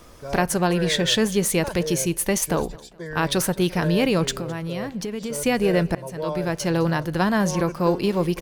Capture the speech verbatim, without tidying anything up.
Pracovali vyše šesťdesiatpäť tisíc testov. A čo sa týka miery očkovania, deväťdesiatjeden percent obyvateľov nad dvanásť rokov je vo